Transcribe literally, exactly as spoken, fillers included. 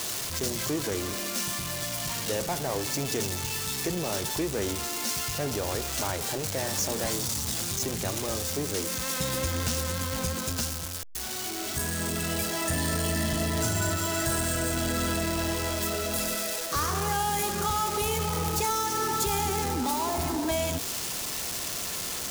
xin quý vị. Để bắt đầu chương trình, kính mời quý vị theo dõi bài thánh ca sau đây. Xin cảm ơn quý vị.